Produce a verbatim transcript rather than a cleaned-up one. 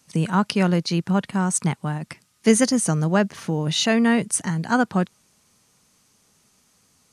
the Archaeology Podcast Network. Visit us on the web for show notes and other podcasts.